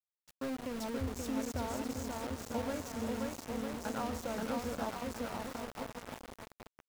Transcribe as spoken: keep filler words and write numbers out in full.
Sprinkling a little sea salt over its leaves and also a drizzle of